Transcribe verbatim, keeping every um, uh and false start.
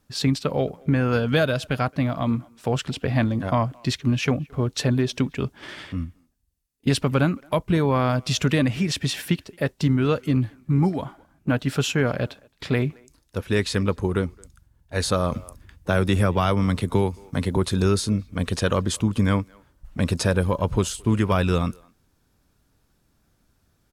seneste år med hver deres beretninger om forskelsbehandling ja. og diskrimination på tandlægestudiet. Mm. Jesper, hvordan oplever de studerende helt specifikt, at de møder en mur, når de forsøger at klage? Der er flere eksempler på det. Altså, der er jo det her vej, hvor man kan gå. Man kan gå til ledelsen, man kan tage det op i studienævn, man kan tage det op hos studievejlederen.